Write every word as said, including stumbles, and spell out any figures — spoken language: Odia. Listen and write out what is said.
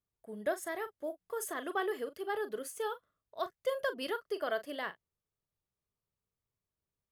କୁଣ୍ଡ ସାରା ପୋକ ସାଲୁବାଲୁ ହେଉଥିବାର ଦୃଶ୍ୟ ଅତ୍ୟନ୍ତ ବିରକ୍ତିକର ଥିଲା।